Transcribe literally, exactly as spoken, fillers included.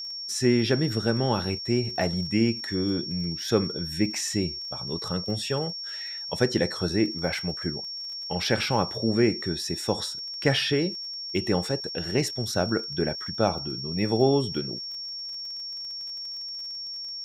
s'est jamais vraiment arrêté à l'idée que nous sommes vexés par notre inconscient. En fait, il a creusé vachement plus loin, en cherchant à prouver que ces forces cachées étaient en fait responsables de la plupart de nos névroses, de nos